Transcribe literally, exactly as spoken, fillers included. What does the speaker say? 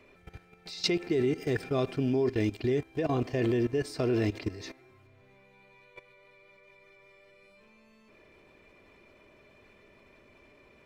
Çiçekleri eflatun mor renkli ve anterleri de sarı renklidir.